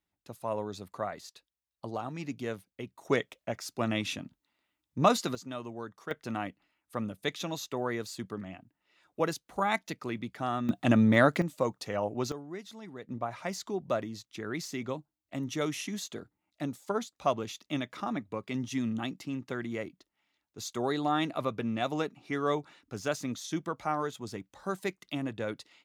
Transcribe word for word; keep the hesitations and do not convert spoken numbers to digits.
to followers of Christ. Allow me to give a quick explanation. Most of us know the word kryptonite from the fictional story of Superman. What has practically become an American folktale was originally written by high school buddies Jerry Siegel and Joe Shuster and first published in a comic book in June nineteen thirty-eight. The storyline of a benevolent hero possessing superpowers was a perfect antidote